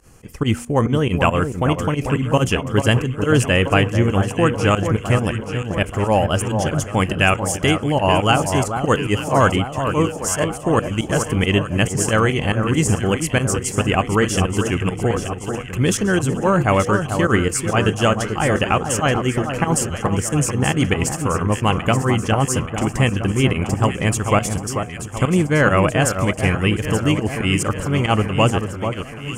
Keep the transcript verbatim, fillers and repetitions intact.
three point four million dollars twenty twenty-three budget presented Thursday by Juvenile Court Judge McKinley. After all, as the judge pointed out, state law allows his court the authority to, quote, set forth the estimated necessary and reasonable expenses for the operation of the juvenile court. Commissioners were, however, curious why the judge hired outside legal counsel from the Cincinnati-based firm of Montgomery Johnson to attend the meeting to help answer questions. Tony Vero asked McKinley if the legal fees are coming out of the budget.